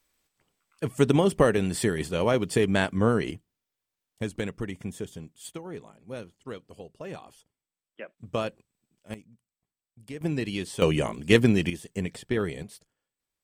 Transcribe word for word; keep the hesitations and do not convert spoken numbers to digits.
For the most part in the series, though, I would say Matt Murray has been a pretty consistent storyline well, throughout the whole playoffs. Yep. But I, given that he is so young, given that he's inexperienced,